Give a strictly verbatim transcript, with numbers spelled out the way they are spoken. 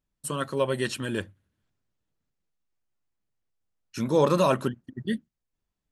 Sonra klaba geçmeli. Çünkü orada da alkol içildi.